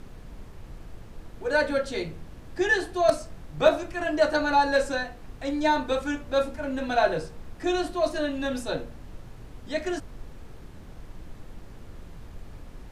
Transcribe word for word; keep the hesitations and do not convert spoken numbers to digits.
ወዳጆቼ ክርስቶስ በፍቅር እንደተመላለሰ እኛም በፍቅር እንመላለስ ክርስቶስን እንምሰል የክርስቶስ